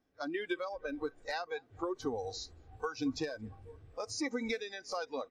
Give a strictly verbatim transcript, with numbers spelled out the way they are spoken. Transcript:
a new development with Avid Pro Tools version ten. Let's see if we can get an inside look.